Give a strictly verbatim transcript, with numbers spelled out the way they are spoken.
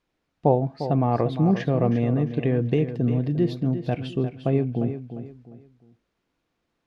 Po Samaros mūšio romėnai turėjo bėgti nuo didesnių persų pajėgų.